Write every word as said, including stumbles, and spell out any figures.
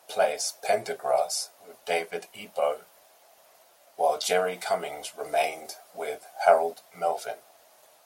plays Pendergrass with David Ebo, while Jerry Cummings remained with Harold Melvin.